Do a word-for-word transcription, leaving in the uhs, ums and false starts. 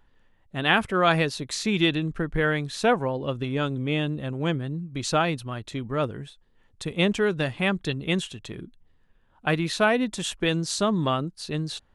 And after I had succeeded in preparing several of the young men and women, besides my two brothers, to enter the Hampton Institute, I decided to spend some months in